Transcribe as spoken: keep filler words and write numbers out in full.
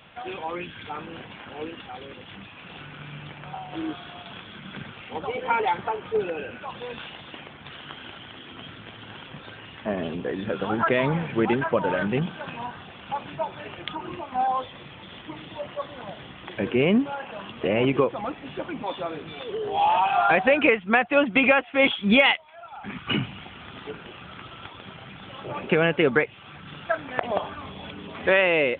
This orange color, orange color. 嗯，我逼他两三次了。And there you have the whole gang waiting for the landing. Again, there you go. I think it's Matthew's biggest fish yet. Okay, wanna take a break? Hey.